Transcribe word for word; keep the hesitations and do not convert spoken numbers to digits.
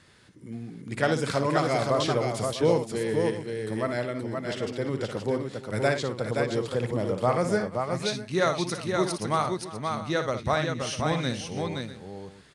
נקרא לזה חלון הראווה של ערוץ הספורט, וכמובן היה לנו בשלושתנו את הכבוד, ועדיין יש לנו את הכבוד להיות חלק מהדבר הזה. כשהגיע ערוץ הקיבוץ, כלומר, הגיע ב-אלפיים ושמונה,